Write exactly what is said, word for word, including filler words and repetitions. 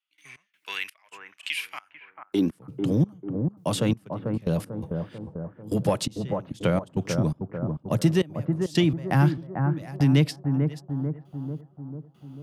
Både inden for autonom skibsfart, inden for droner, og så inden for det, vi kalder for robotisering, større struktur. Og det der med at se, hvad er det næste